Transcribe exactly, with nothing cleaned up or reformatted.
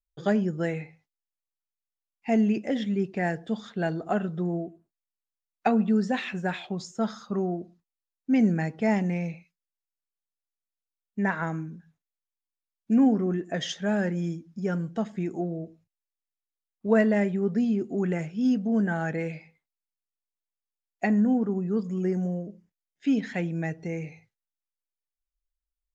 غيظه هل لأجلك تخلى الأرض أو يزحزح الصخر من مكانه؟ نعم، نور الأشرار ينطفئ ولا يضيء لهيب ناره. النور يظلم في خيمته.